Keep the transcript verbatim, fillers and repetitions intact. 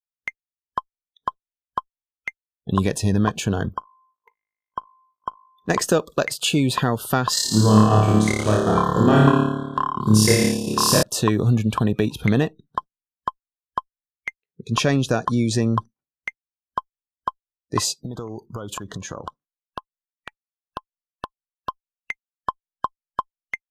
And you get to hear the metronome. Next up, let's choose how fast we want our drums to play that. At the moment, you can see it's set to one hundred twenty beats per minute. We can change that using this middle rotary control.